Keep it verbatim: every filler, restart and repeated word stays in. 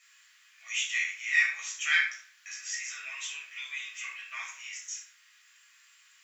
which the air was trapped as the season monsoon blew in from the northeast.